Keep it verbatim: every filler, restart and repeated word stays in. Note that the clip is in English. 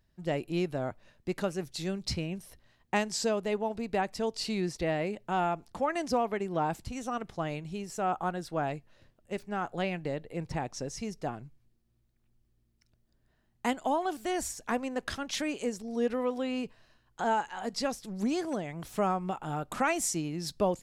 Day either because of Juneteenth. And so they won't be back till Tuesday. Um, Cornyn's already left. He's on a plane. He's uh, on his way, if not landed in Texas. He's done. And all of this, I mean, the country is literally uh, just reeling from uh, crises, both